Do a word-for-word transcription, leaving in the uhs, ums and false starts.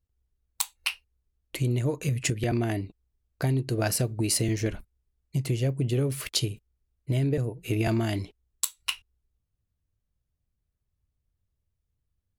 Twineho ebicu by'amaani kandi nitubaasa kugwisa enjura. Nitwija kugira obufuki n'embeho eby'amaani.